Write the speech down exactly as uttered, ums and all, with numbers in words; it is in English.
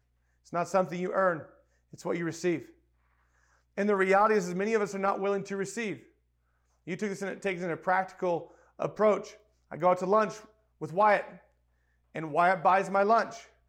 It's not something you earn. It's what you receive. And the reality is, is many of us are not willing to receive. You took this in, take this in a practical approach. I go out to lunch with Wyatt, and Wyatt buys my lunch.